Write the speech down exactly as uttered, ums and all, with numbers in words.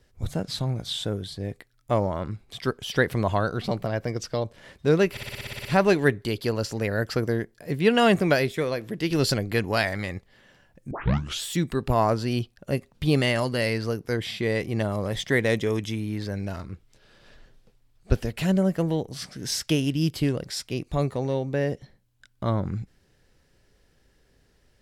What's that song that's so sick? Oh, um, Str- Straight from the Heart or something, I think it's called. They're like, have like ridiculous lyrics. Like they're, if you don't know anything about H two O, like ridiculous in a good way. I mean, super posy, like P M A all day is like their shit, you know, like straight edge O Gs, and um, but they're kind of like a little skatey too, like skate punk a little bit. Um,